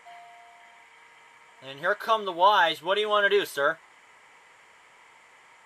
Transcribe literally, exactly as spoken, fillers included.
And here come the Y's. What do you want to do, sir?